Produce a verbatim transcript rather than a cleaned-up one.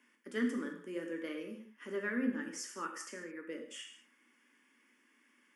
A gentleman, the other day, had a very nice fox-terrier bitch.